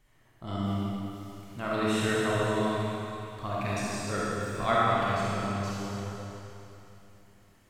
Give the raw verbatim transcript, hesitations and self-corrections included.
Um, not really sure how long podcasts or our podcast is going to last for.